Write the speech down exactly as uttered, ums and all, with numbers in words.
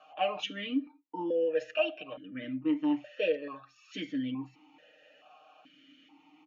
entering or escaping at the rim with a thin, sizzling